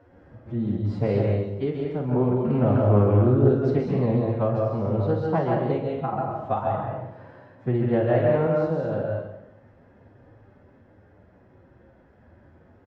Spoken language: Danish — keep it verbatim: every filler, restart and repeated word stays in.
blive taget efter munden og få at vide, at tingene ikke koster noget, så tager jeg det ikke bare fejl. Fordi der er ikke noget til at